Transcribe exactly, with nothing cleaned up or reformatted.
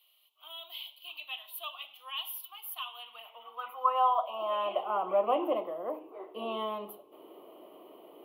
Um, it can't get better. So I dressed my salad with olive oil and um, red wine vinegar, and